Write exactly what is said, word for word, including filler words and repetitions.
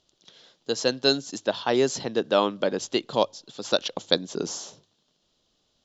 The sentence is the highest handed down by the State Courts for such offences.